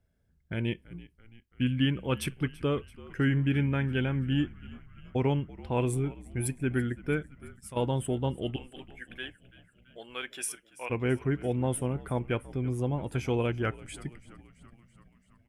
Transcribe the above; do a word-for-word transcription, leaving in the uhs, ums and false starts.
Yani bildiğin açıklıkta köyün birinden gelen bir horon tarzı müzikle birlikte sağdan soldan odun bulup yükleyip onları kesip arabaya koyup ondan sonra kamp yaptığımız zaman ateş olarak yakmıştık.